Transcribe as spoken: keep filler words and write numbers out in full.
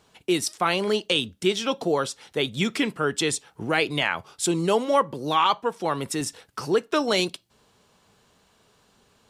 is finally a digital course that you can purchase right now. So no more blah performances. Click the link